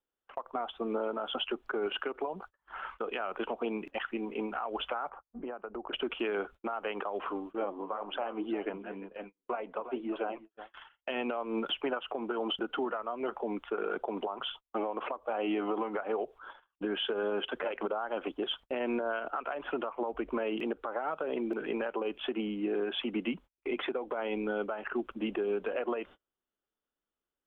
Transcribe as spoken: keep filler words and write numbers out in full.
vlak naast een, naast een stuk uh, scrubland. Ja, het is nog in, echt in, in oude staat. Ja, daar doe ik een stukje nadenken over ja, waarom zijn we hier en, en, en blij dat we hier zijn. En dan 's middags komt bij ons de Tour Down Under komt, uh, komt langs. We wonen vlakbij uh, Willunga Hill. Dus, uh, dus dan kijken we daar eventjes. En uh, aan het eind van de dag loop ik mee in de parade in, de, in Adelaide City uh, C B D. Ik zit ook bij een, uh, bij een groep die de, de Adelaide